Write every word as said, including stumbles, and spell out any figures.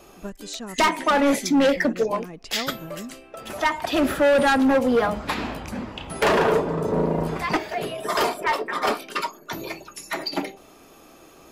But the shop Step one is to make a ball. I tell them. Step two, throw it on the wheel. Step three is to cycle.